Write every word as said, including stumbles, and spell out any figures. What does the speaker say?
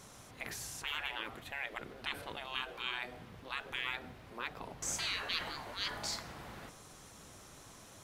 exciting opportunity, but definitely led by, led by Michael. Say Michael, what?